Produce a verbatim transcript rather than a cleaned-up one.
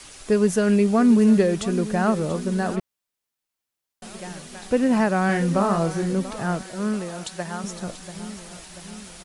There was only one window to look out of, and that was but it had iron bars and looked out only onto the housetop.